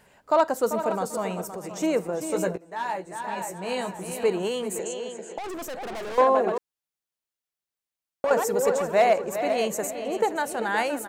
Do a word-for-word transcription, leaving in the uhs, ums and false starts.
Coloca suas informações positivas, suas habilidades, conhecimentos, experiências, onde você trabalhou, se você tiver experiências internacionais